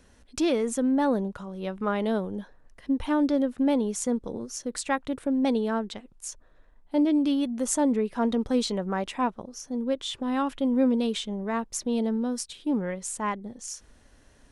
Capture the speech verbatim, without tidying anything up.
It is a melancholy of mine own, compounded of many simples, extracted from many objects, and indeed the sundry contemplation of my travels, in which my often rumination wraps me in a most humorous sadness.